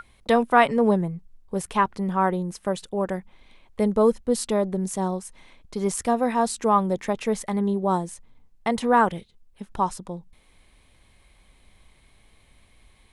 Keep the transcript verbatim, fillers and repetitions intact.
"Don't frighten the women," was Captain Harding's first order. Then both bestirred themselves to discover how strong the treacherous enemy was, and to rout it, if possible.